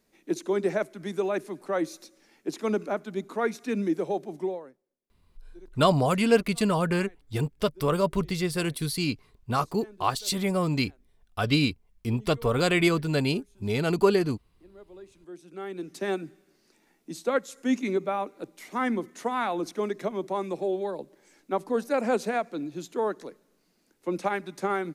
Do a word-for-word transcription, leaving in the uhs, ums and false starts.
It's going to have to be the life of Christ. It's going to have to be Christ in me, the hope of glory. నా modular kitchen order ఎంత త్వరగా పూర్తి చేసారో చూసి నాకు ఆశ్చర్యంగా ఉంది. అది ఇంత త్వరగా రెడీ అవుతుందని నేను అనుకోలేదు. He starts speaking about a time of trial that's going to come upon the whole world. Now, of course, that has happened historically. From time to time,